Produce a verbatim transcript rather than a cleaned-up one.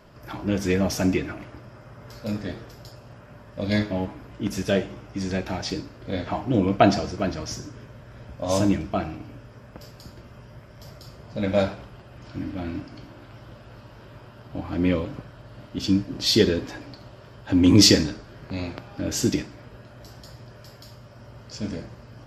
好，那直接到三点好了。三点 ，OK， 然后一直在一直在踏线。对，好，那我们半小时半小时，哦、三点半，三点半，三点半，我还没有，已经卸的很明显了。嗯，呃，四点，四点